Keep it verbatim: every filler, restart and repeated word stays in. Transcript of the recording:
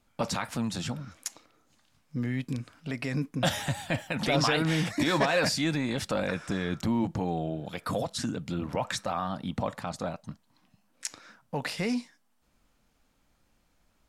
Og tak for invitationen. Myten, legenden. det, er mig, det er jo mig, der siger det, efter at øh, du på rekordtid er blevet rockstar i podcastverdenen. Okay.